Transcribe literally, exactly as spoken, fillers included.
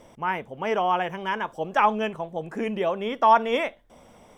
ไม่ผมไม่รออะไรทั้งนั้นอ่ะผมจะเอาเงินของผมคืนเดี๋ยวนี้ตอนนี้